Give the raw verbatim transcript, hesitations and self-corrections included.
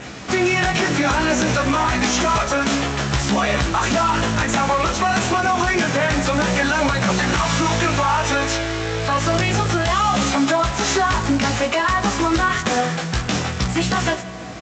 Fingiere Gefühle sind auf Markt gestartet. Zwei, ach ja, ein Zauber manchmal ist man auch hingepennt und hat gelangweilt auf den Abflug gewartet. War sowieso zu laut, um dort zu schlafen, ganz egal was man machte. Sich was